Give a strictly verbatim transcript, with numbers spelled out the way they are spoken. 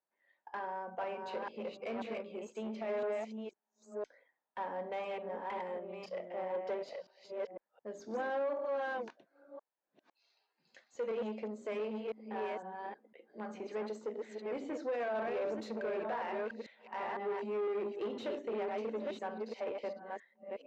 uh, by entering his details, uh, name and uh, date as well. So that you can see uh, once he's registered, this is where I'll be able to go back and review each of the activities undertaken